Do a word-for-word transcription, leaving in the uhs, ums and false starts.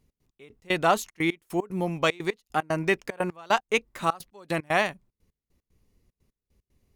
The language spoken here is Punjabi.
ਇੱਥੇ ਦਾ ਸਟ੍ਰੀਟ ਫੂਡ ਮੁੰਬਈ ਵਿੱਚ ਅਨੰਦਿਤ ਕਰਨ ਵਾਲਾ ਇੱਕ ਖ਼ਾਸ ਭੋਜਨ ਹੈ।